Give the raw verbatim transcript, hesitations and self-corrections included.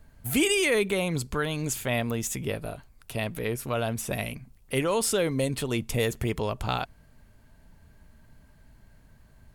Video games brings families together, Campy, is what I'm saying. It also mentally tears people apart.